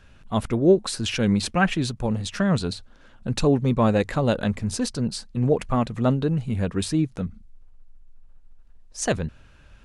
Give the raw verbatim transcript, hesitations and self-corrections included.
After walks has shown me splashes upon his trousers, and told me by their colour and consistence in what part of London he had received them. seven.